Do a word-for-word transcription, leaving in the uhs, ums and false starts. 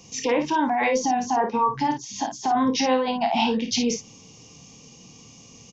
escaped from various oversized pockets, some trailing handkerchiefs